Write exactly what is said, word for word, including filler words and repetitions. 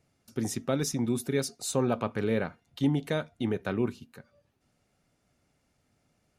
Las principales industrias son la papelera, química y metalúrgica.